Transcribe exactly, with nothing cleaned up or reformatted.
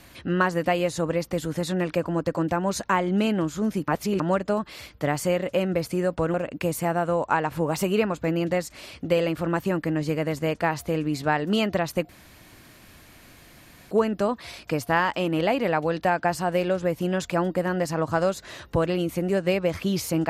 Más detalles sobre este suceso en el que, como te contamos, al menos un civil ha muerto tras ser embestido por un que se ha dado a la fuga. Seguiremos pendientes de la información que nos llegue desde Castellbisbal. Mientras te cuento que está en el aire la vuelta a casa de los vecinos que aún quedan desalojados por el incendio de Begís. En